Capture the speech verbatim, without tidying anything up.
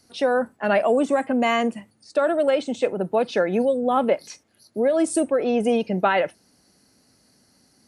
butcher, and I always recommend start a relationship with a butcher. You will love it. Really super easy. You can buy it at